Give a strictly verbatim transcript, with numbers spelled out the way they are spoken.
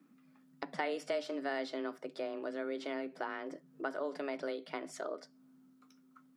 A PlayStation version of the game was originally planned, but ultimately cancelled.